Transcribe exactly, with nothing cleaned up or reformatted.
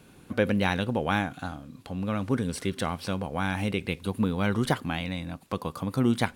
ไปบรรยายแล้วก็บอกว่าผมกำลังพูดถึงสตีฟจ็อบส์แล้วบอกว่าให้เด็กๆยกมือว่ารู้จักไหมอะไรนะปรากฏเขาไม่ค่อยรู้จัก